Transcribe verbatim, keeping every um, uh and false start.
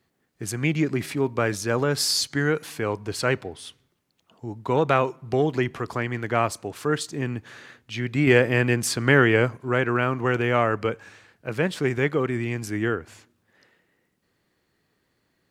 is immediately fueled by zealous, Spirit-filled disciples who go about boldly proclaiming the gospel, first in Judea and in Samaria, right around where they are, but eventually they go to the ends of the earth.